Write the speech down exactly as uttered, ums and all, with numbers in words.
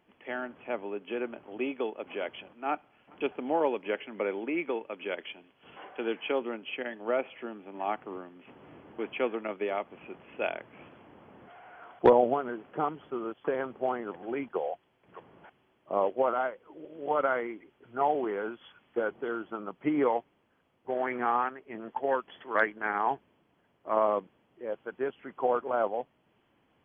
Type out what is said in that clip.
parents have a legitimate legal objection, not just a moral objection, but a legal objection to their children sharing restrooms and locker rooms with children of the opposite sex? Well, when it comes to the standpoint of legal, uh, what I what I know is that there's an appeal going on in courts right now uh, at the district court level,